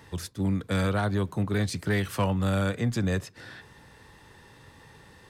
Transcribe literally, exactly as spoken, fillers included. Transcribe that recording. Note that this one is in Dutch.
Toen uh, radio concurrentie kreeg van uh, internet...